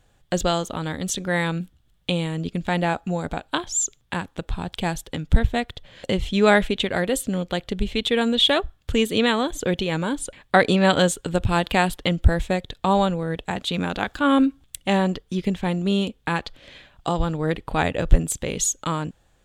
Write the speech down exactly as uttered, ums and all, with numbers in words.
as well as on our Instagram. And you can find out more about us at the podcast Imperfect. If you are a featured artist and would like to be featured on the show, please email us or D M us. Our email is thepodcastimperfect, all one word, at gmail dot com. And you can find me at all one word, Quiet Open Space on